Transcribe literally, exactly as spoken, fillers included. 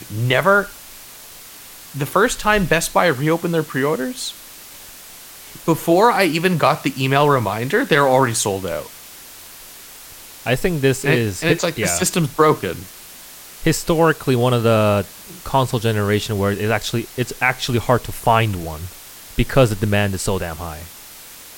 never... The first time Best Buy reopened their pre-orders, before I even got the email reminder, they're already sold out. I think this and is... And it's like yeah. the system's broken. Historically, one of the console generation where it's actually, it's actually hard to find one because the demand is so damn high.